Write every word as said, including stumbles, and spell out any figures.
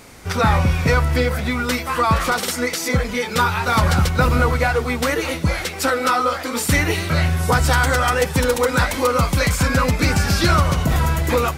Cloud, F in for you leapfrog, try some slick shit and get knocked out. Let them know we got it, we with it. Turning all up through the city. Watch how I heard how they feeling when I pull up flexing on bitches. Young, pull up.